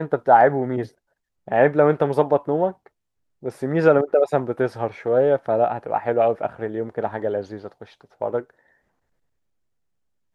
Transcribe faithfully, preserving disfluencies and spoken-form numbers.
انت بتاع عيب وميزه. عيب لو انت مظبط نومك، بس ميزه لو انت مثلا بتسهر شويه، فلا هتبقى حلوه قوي في اخر اليوم كده، حاجه لذيذه تخش تتفرج.